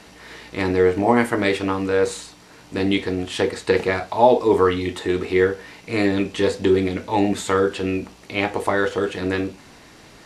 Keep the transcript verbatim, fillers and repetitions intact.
And there is more information on this than you can shake a stick at all over YouTube here, and just doing an ohm search and amplifier search and then